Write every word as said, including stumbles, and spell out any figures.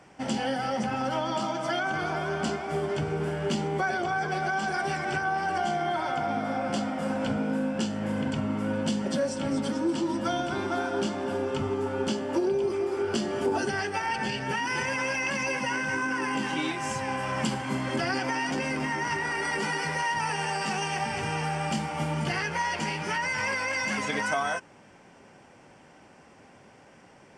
The guitar.